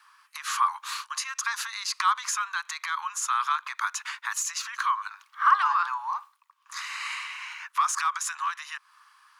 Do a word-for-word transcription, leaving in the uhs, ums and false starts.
e V. Und hier treffe ich Gabi Xander-Decker und Sarah Gebhardt. Herzlich willkommen. Hallo. Hallo. Was gab es denn heute hier